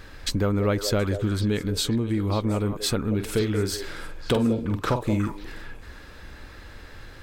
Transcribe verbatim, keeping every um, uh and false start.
Down the right side as good as Maitland and Summerview, who haven't had a central midfielder as dominant and cocky